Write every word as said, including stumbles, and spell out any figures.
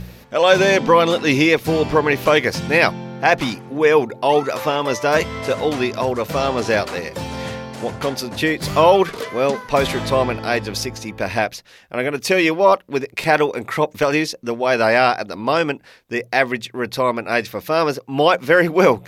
Hello there, Brian Litley here for Property Focus. Now, happy World Old Farmers Day to all the older farmers out there. What constitutes old? Well, post-retirement age of sixty perhaps. And I'm going to tell you what, with cattle and crop values the way they are at the moment, the average retirement age for farmers might very well